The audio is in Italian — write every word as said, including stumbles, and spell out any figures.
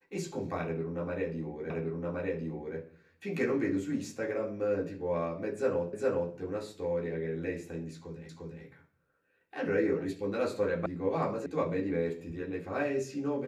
e scompare per una marea di ore, per una marea di ore, finché non vedo su Instagram, tipo a mezzanotte, mezzanotte una storia che lei sta in discoteca. E allora io rispondo alla storia e dico, ah, ma se tu vabbè divertiti, e lei fa, eh sì, no,